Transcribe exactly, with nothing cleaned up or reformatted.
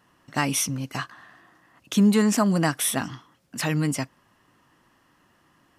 있습니다. 김준성 문학상, 젊은 작가